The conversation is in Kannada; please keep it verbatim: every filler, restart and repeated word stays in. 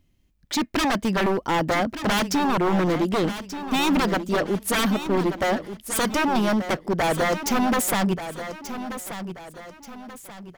ಕ್ಷಿಪ್ರಮತಿಗಳೂ ಆದ ಪ್ರಾಚೀನ ರೋಮನರಿಗೆ ತೀವ್ರಗತಿಯ ಉತ್ಸಾಹಪೂರಿತ ಸಟರ್ನಿಯನ್ ತಕ್ಕುದಾದ ಛಂದಸ್ಸಾಗಿದ್ದ ಛಂದಸ್ಸಾಗಿದ್ದ ಛಂದಸ್ಸಾಗಿದ್ದ